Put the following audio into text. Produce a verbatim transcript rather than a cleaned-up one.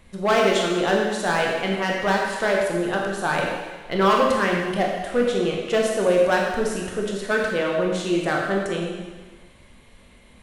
whitish on the other side and had black stripes on the upper side, and all the time he kept twitching it just the way Black Pussy twitches her tail when she is out hunting.